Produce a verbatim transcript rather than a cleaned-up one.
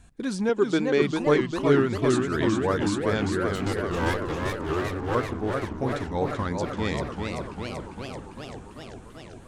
It has never been made quite clear in history why the Spaniards were remarkable for pointing all kinds of game.